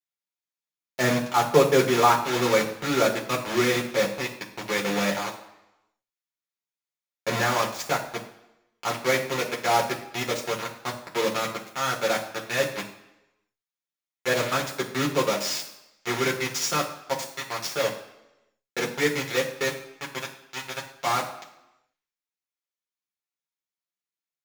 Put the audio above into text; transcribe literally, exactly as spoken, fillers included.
And I thought there'd be light all the way through. I did not really pay attention to where the way out. And now I'm stuck with, I'm grateful that the God didn't leave us for an uncomfortable amount of time, but I can imagine that amongst the group of us, there would have been some, possibly myself, that if we had been left there two minutes, three minutes, five,